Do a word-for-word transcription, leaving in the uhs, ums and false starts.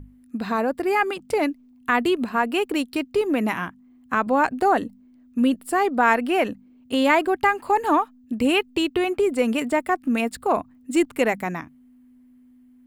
ᱵᱷᱟᱨᱚᱛ ᱨᱮᱭᱟᱜ ᱢᱤᱫᱴᱟᱝ ᱟᱹᱰᱤ ᱵᱷᱟᱜᱮ ᱠᱨᱤᱠᱮᱴ ᱴᱤᱢ ᱢᱮᱱᱟᱜᱼᱟ ᱾ ᱟᱵᱚᱣᱟᱜ ᱫᱚᱞ ᱢᱤᱫᱥᱟᱭ ᱵᱟᱨᱜᱮᱞ ᱮᱭᱟᱭ ᱜᱚᱴᱟᱝ ᱠᱷᱚᱱ ᱦᱚᱸ ᱰᱷᱮᱨ ᱴᱤ ᱴᱳᱭᱮᱱᱴᱤ ᱡᱮᱜᱮᱫ ᱡᱟᱠᱟᱛ ᱢᱮᱪ ᱠᱚ ᱡᱤᱛᱠᱟᱹᱨ ᱟᱠᱟᱱᱟ ᱾